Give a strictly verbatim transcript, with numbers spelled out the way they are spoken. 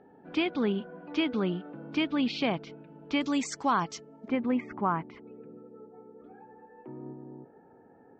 Diddly, diddly, diddly shit, diddly squat, diddly squat.